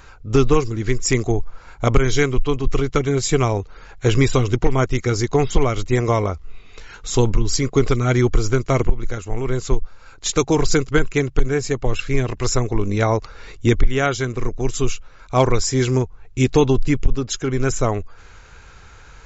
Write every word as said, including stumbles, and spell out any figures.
de dois mil e vinte e cinco, abrangendo todo o território nacional, as missões diplomáticas e consulares de Angola. Sobre o cinquentenário, o Presidente da República, João Lourenço, destacou recentemente que a independência pós fim à repressão colonial e a pilhagem de recursos ao racismo e todo o tipo de discriminação